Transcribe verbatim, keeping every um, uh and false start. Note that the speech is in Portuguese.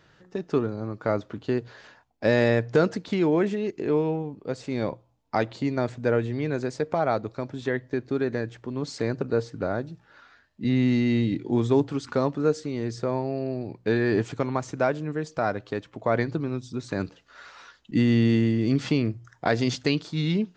arquitetura, né, no caso, porque é, tanto que hoje eu, assim, ó, aqui na Federal de Minas é separado. O campus de arquitetura, ele é tipo no centro da cidade e os outros campos, assim, eles são, eh, ficam numa cidade universitária, que é tipo quarenta minutos do centro. E, enfim, a gente tem que ir